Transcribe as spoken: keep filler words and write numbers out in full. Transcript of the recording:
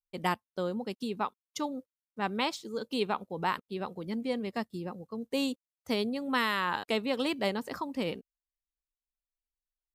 để đạt tới một cái kỳ vọng chung và match giữa kỳ vọng của bạn, kỳ vọng của nhân viên với cả kỳ vọng của công ty. Thế nhưng mà cái việc lead đấy nó sẽ không thể